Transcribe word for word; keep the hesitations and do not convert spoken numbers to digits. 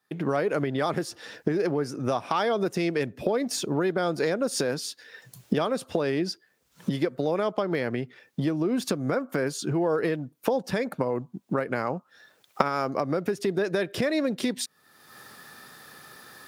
right? I mean, Giannis it was the high on the team in points, rebounds, and assists. Giannis plays. You get blown out by Miami. You lose to Memphis, who are in full tank mode right now. Um, a Memphis team that, that can't even keep